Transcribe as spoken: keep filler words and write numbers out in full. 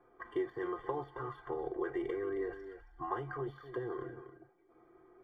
gives him a false passport with the alias Michael Stone.